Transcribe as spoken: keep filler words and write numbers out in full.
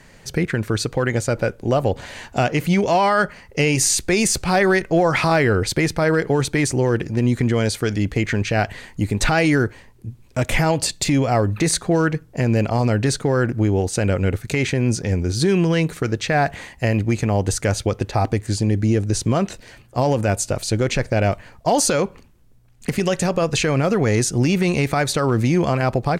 patron for supporting us at that level. Uh, if you are a space pirate or higher, space pirate or space lord, then you can join us for the patron chat. You can tie your account to our Discord, and then on our Discord we will send out notifications and the Zoom link for the chat, and we can all discuss what the topic is going to be of this month, all of that stuff. So go check that out. Also, if you'd like to help out the show in other ways, leaving a five-star review on Apple Podcasts